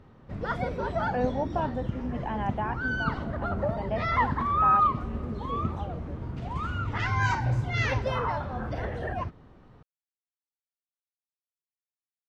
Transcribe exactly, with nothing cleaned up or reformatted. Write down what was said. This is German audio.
Europa wird sich mit einer Datenbank und einem verlässlichen Datensystem ausrüsten.